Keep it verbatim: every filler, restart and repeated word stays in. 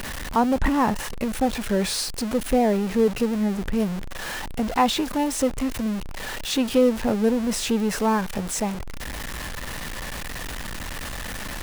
On the path in front of her stood the fairy who had given her the pin, and as she glanced at Tiffany, she gave a little mischievous laugh and said,